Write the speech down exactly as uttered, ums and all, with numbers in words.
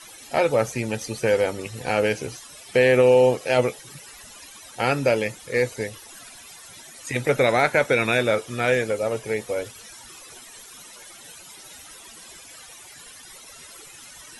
Algo así me sucede a mí a veces. Pero, hab- ándale, ese. Siempre trabaja, pero nadie, la- nadie le daba el crédito a él.